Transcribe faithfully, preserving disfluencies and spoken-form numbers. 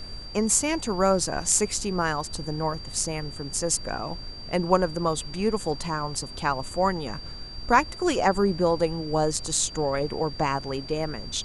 In Santa Rosa, sixty miles to the north of San Francisco, and one of the most beautiful towns of California, practically every building was destroyed or badly damaged.